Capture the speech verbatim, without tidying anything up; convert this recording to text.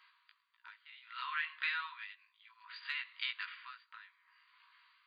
I hear you loud and clear when you said it the first time.